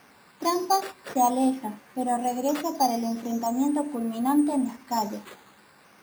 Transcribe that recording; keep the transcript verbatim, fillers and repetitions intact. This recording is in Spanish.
Trampas se aleja, pero regresa para el enfrentamiento culminante en las calles.